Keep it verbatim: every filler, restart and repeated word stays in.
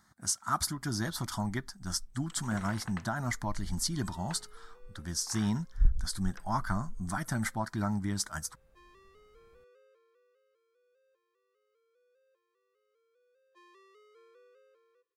es absolute Selbstvertrauen gibt, das du zum Erreichen deiner sportlichen Ziele brauchst, und du wirst sehen, dass du mit Orca weiter im Sport gelangen wirst als du.